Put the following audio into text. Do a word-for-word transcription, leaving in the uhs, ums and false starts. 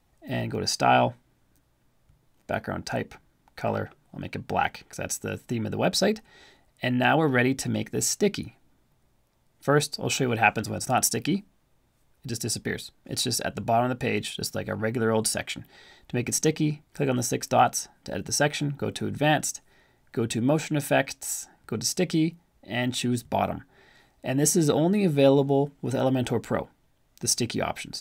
and go to Style, Background Type, Color. I'll make it black because that's the theme of the website. And now we're ready to make this sticky. First, I'll show you what happens when it's not sticky. It just disappears. It's just at the bottom of the page, just like a regular old section. To make it sticky, click on the six dots to edit the section, go to Advanced, go to Motion Effects, go to Sticky, and choose Bottom. And this is only available with Elementor Pro, the sticky options.